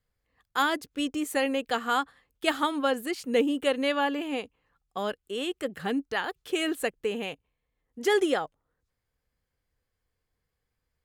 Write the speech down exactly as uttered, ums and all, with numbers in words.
آج P T sir نے کہا کہ ہم ورزش نہیں کرنے والے ہیں اور ایک گھنٹہ کھیل سکتے ہیں! جلدی آؤ!